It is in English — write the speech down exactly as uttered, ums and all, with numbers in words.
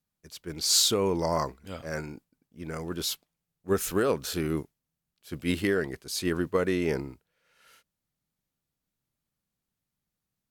it's been so long, yeah. and you know, we're just we're thrilled to to be here and get to see everybody. And